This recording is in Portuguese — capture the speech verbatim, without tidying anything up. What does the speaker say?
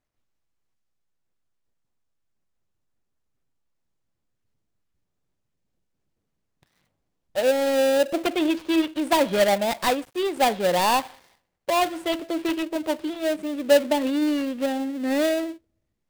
É, porque tem gente que exagera, né? Aí se exagerar, pode ser que tu fique com um pouquinho assim de dor de barriga, né?